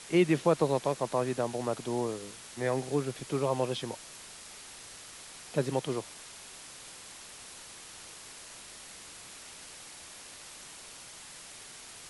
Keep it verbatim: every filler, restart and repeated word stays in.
Et des fois, de temps en temps, quand t'as envie d'un bon McDo. Euh, mais en gros, je fais toujours à manger chez moi. Quasiment toujours.